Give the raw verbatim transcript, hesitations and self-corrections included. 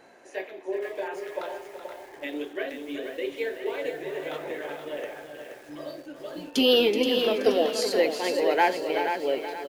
Second quarter basketball. And with Redfield, they care quite a bit about their athletics. Damn, he got the most sick. Thank God, that's what I